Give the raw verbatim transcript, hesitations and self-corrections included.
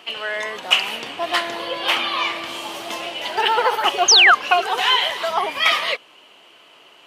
And we're done. Ta-da!